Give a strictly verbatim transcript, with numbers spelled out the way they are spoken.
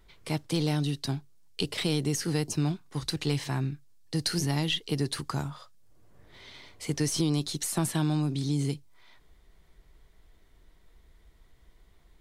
capter l'air du temps et créer des sous-vêtements pour toutes les femmes, de tous âges et de tout corps. C'est aussi une équipe sincèrement mobilisée.